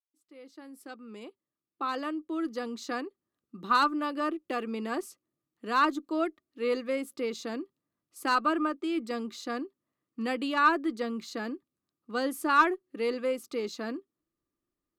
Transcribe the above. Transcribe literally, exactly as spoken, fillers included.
station सब में Palanpur junction, Bhavnagar terminus, Rajkot railway station, Sabarmati junction, Nadiad junction, Valsad railway station,